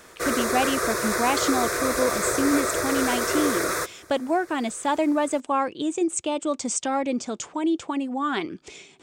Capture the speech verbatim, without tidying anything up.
could be ready for congressional approval as soon as twenty nineteen. But work on a southern reservoir isn't scheduled to start until twenty twenty-one.